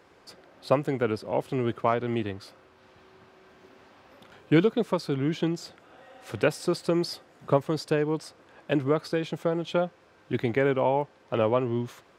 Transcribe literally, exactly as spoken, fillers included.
something that is often required in meetings. You're looking for solutions for desk systems, conference tables, and workstation furniture. You can get it all under one roof